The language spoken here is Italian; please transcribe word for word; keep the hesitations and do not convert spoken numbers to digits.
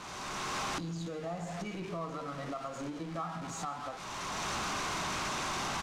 I suoi resti riposano nella Basilica di Santa